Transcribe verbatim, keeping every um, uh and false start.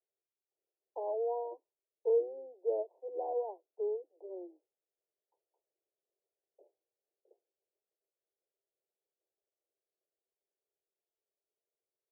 Àwọn oyin jẹ fúláwà tó dùn.